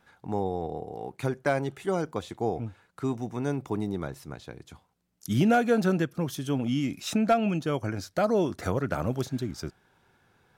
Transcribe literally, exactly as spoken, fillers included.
뭐 결단이 필요할 것이고 음. 그 부분은 본인이 말씀하셔야죠. 이낙연 전 대표는 혹시 좀 이 신당 문제와 관련해서 따로 대화를 나눠보신 적이 있어요?